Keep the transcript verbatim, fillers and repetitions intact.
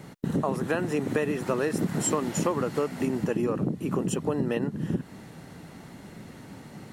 Els grans imperis de l'est són sobretot d'interior i, conseqüentment,